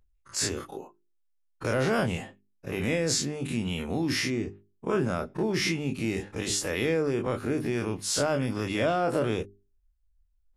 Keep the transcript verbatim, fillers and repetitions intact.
цирку. Горожане, ремесленники, неимущие, вольноотпущенники, престарелые, покрытые рубцами гладиаторы